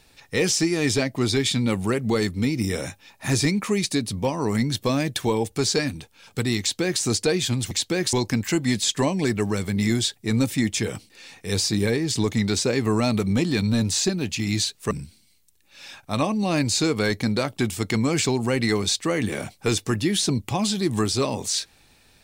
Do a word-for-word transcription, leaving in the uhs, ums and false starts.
S C A's acquisition of Redwave Media has increased its borrowings by twelve percent, but he expects the stations expects will contribute strongly to revenues in the future. S C A is looking to save around a million in synergies from. An online survey conducted for Commercial Radio Australia has produced some positive results.